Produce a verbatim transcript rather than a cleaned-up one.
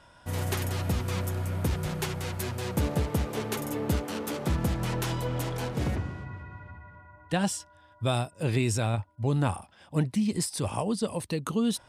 Das war Reza Bonar und die ist zu Hause auf der größten